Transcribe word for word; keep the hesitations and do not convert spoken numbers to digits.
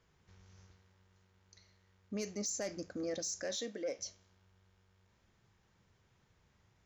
медный всадник мне расскажи блядь